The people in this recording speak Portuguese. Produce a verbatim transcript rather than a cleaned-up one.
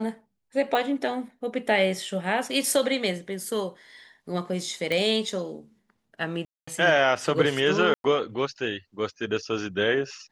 Você pode então optar esse churrasco. E sobremesa, pensou uma coisa diferente ou a mídia assim É, a que você sobremesa, gostou? go- gostei. Gostei das suas ideias.